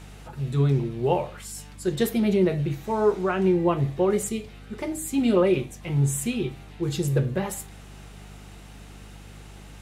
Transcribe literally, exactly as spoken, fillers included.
doing worse. So just imagine that before running one policy, you can simulate and see which is the best